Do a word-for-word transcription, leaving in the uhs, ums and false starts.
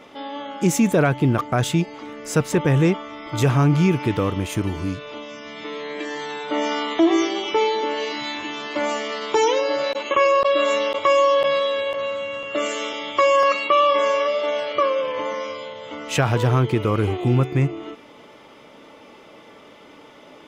इसी तरह की नक्काशी सबसे पहले जहांगीर के दौर में शुरू हुई। शाहजहां के दौरे हुकूमत में